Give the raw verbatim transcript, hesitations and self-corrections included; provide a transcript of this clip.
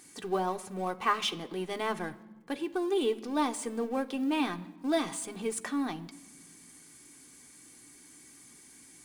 Wealth more passionately than ever, but he believed less in the working man, less in his kind.